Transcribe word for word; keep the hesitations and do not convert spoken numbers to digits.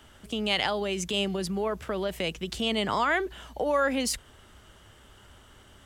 looking at Elway's game was more prolific, the cannon arm or his